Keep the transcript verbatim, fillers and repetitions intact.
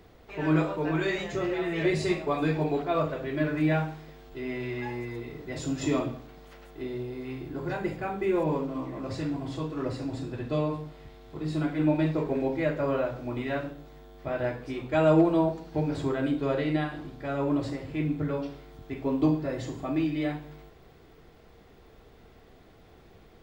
Como lo, como lo he dicho miles de veces cuando he convocado hasta el primer día eh, de Asunción, eh, los grandes cambios no, no lo hacemos nosotros, lo hacemos entre todos. Por eso en aquel momento convoqué a toda la comunidad para que cada uno ponga su granito de arena y cada uno sea ejemplo de conducta de su familia